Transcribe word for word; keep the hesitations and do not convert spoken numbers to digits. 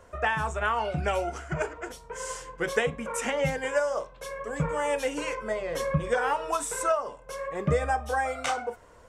thousand, I don't know. But they be tearing it up. Three grand a hit, man. Nigga, I'm what's up. And then I bring number